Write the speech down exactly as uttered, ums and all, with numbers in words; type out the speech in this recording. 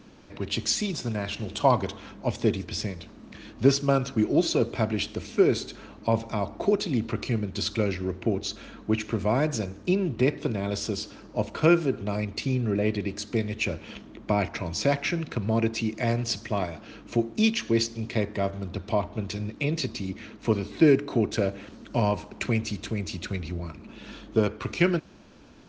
which exceeds the national target of thirty percent. This month, we also published the first of our quarterly procurement disclosure reports, which provides an in-depth analysis of COVID nineteen related expenditure by transaction, commodity, and supplier for each Western Cape government department and entity for the third quarter of twenty twenty to twenty-one. The procurement